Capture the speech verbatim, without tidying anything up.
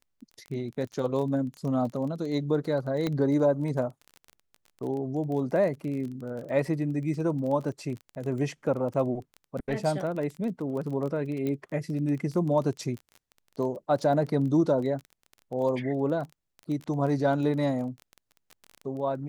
ठीक है, चलो मैं सुनाता हूँ ना। तो एक बार क्या था, एक गरीब आदमी था। तो वो बोलता है कि अ, ऐसी जिंदगी से तो मौत अच्छी, ऐसे विश कर रहा था वो। परेशान अच्छा। था लाइफ में, तो वो ऐसे बोल रहा था कि एक ऐसी जिंदगी से तो मौत अच्छी। तो अचानक यमदूत आ गया और वो बोला कि तुम्हारी जान लेने आया हूँ। तो वो आदमी